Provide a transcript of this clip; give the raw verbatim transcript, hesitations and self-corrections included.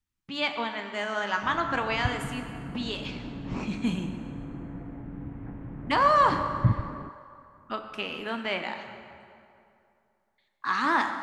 pie o en el dedo de la mano, pero voy a decir pie. ¡No! Ok, ¿dónde era? Ah,